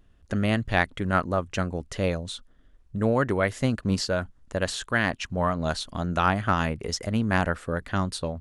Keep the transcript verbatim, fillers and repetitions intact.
The Man Pack do not love jungle tales, nor do I think, Misa, that a scratch more or less on thy hide is any matter for a council.